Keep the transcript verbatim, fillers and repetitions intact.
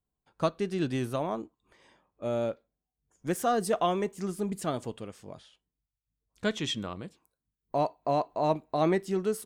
Katledildiği zaman e, ve sadece Ahmet Yıldız'ın bir tane fotoğrafı var. Kaç yaşında Ahmet? A- A- A- Ahmet Yıldız